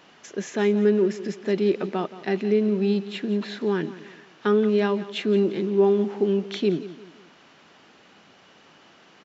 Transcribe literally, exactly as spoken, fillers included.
assignment was to study about Adeline Wee Chun Swan, Ang Yau Choon, and Wong Hung Khim.